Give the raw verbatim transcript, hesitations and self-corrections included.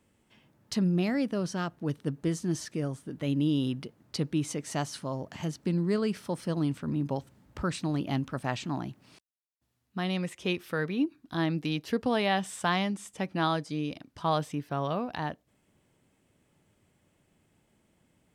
To marry those up with the business skills that they need to be successful has been really fulfilling for me, both personally and professionally. My name is Kate Furby. I'm the A A A S Science, Technology, Policy Fellow at